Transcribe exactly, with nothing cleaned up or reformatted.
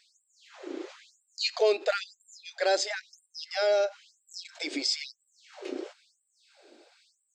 y contra la democracia artificial.